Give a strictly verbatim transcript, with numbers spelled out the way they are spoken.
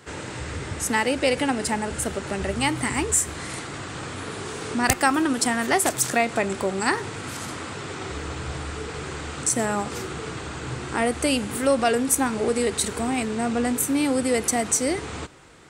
நிறைய பேருக்கு நம்ம சேனலுக்கு சப்போர்ட் பண்ணுறீங்க, தேங்க்ஸ். மறக்காமல் நம்ம சேனலில் சப்ஸ்கிரைப் பண்ணிக்கோங்க. ஸோ அடுத்து இவ்வளோ பலூன்ஸ் நாங்கள் ஊதி வச்சுருக்கோம். எல்லா பலூன்ஸுமே ஊதி வச்சாச்சு.